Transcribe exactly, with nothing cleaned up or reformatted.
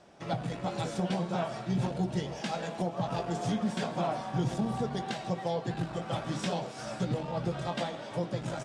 La préparation mentale, il faut goûter à l'incomparable style du cerveau. Le souffle des quatre vents, des toute ma puissance. De longs mois de travail ont exercé.